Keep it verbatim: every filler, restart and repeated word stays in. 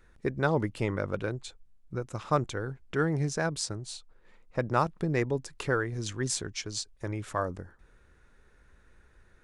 It now became evident that the hunter, during his absence, had not been able to carry his researches any farther.